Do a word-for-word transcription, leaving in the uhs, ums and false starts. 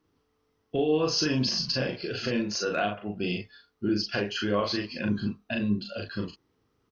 Orr seems to take offence at Appleby, who is patriotic and, and a conformist.